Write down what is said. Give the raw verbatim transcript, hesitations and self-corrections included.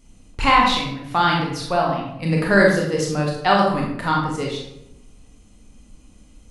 Passion refined and swelling in the curves of this most eloquent composition.